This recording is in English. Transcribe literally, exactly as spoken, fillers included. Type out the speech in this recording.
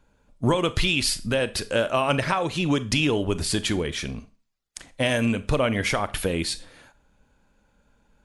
wrote a piece that uh, on how he would deal with the situation and put on your shocked face,